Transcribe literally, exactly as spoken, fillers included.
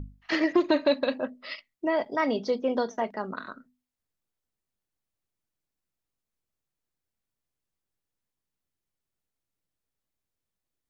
那那你最近都在干嘛？